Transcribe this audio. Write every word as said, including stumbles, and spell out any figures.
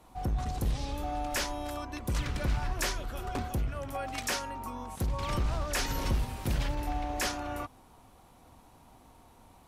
Ooh, the trigger, nobody gonna do for you.